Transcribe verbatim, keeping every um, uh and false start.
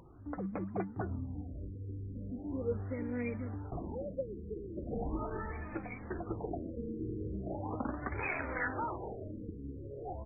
generated.